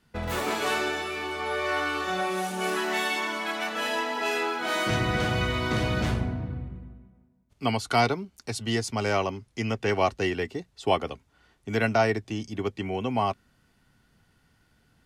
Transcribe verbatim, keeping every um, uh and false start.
നമസ്കാരം. S B S Malayalam ഇന്നത്തെ വാർത്തയിലേക്ക് സ്വാഗതം. ഇന്ന് രണ്ടായിരത്തി ഇരുപത്തി മൂന്ന് മാർച്ച്